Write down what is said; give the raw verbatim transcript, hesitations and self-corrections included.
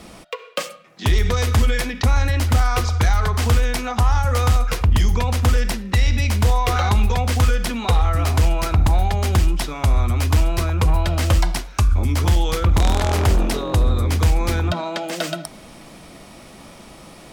J-Boy pulling the turning clouds, Sparrow pulling the horror. You gon' pull it today, big boy, I'm gon' pull it tomorrow. I'm going home, son, I'm going home. I'm going home, son, I'm going home.